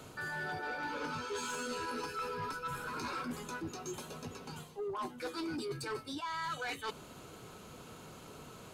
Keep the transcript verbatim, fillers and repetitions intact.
Welcome to Utopia, where the